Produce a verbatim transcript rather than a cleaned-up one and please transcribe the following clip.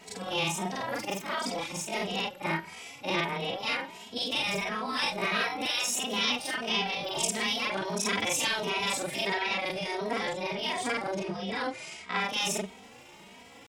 Eh, Santornos, que estamos en la gestión directa de la pandemia y que desde luego el antes que ha hecho que el ministro ella, con mucha presión que haya sufrido, no haya perdido nunca los nervios, ha contribuido a que se